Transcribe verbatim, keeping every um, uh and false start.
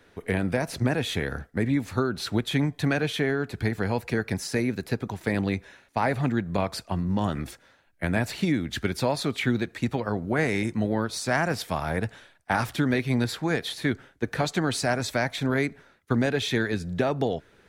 And that's Medi-Share. Maybe you've heard switching to Medi-Share to pay for healthcare can save the typical family five hundred bucks a month. And that's huge, but it's also true that people are way more satisfied after making the switch, too. The customer satisfaction rate for Medi-Share is double